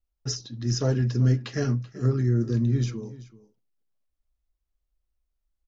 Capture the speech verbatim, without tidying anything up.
decided to make camp earlier than usual.